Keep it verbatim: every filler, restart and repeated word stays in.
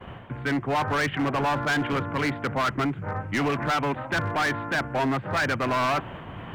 In cooperation with the Los Angeles Police Department, you will travel step by step on the side of the law